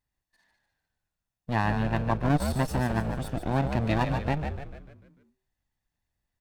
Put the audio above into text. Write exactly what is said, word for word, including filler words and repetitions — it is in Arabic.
يعني لما بروس مثلا لما بروس وين كان بيروح مكان